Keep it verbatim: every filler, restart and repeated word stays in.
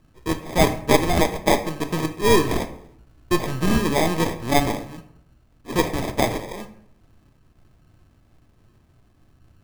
It's like very unexpected because it is. It's the longest running Christmas special.